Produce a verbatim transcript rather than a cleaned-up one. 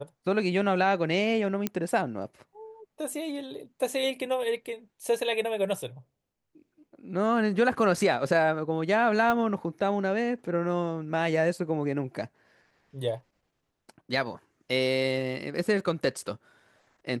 Solo que yo no hablaba con ella o no me interesaba, ¿no? Te hacía ahí el, te hacía ahí el que no, el que se hace la que no me conoce, ¿no? No, yo las conocía, o sea, como ya hablábamos, nos juntábamos una vez, pero no, más allá de eso, como que nunca. Ya. Ya, pues, ese es el contexto.